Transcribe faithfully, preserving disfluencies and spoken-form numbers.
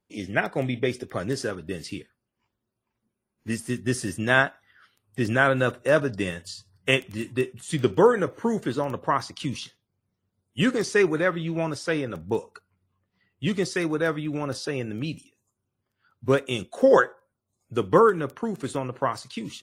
is not going to be based upon this evidence here. This, this, this is not, there's not enough evidence. And the, the, see, the burden of proof is on the prosecution. You can say whatever you want to say in the book. You can say whatever you want to say in the media. But in court, the burden of proof is on the prosecution.